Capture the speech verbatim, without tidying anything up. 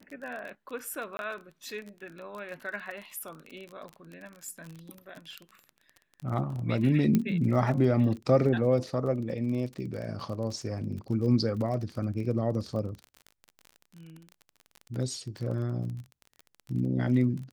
كده القصة بقى بتشد، اللي هو يا ترى هيحصل ايه بقى، وكلنا مستنيين بقى نشوف اه مين بعدين من هينتقم من الواحد بيبقى ومين مضطر اللي لا. هو يتفرج، لان هي بتبقى خلاص يعني كلهم زي بعض، فانا كده كده اقعد اتفرج. مم. بس ف يعني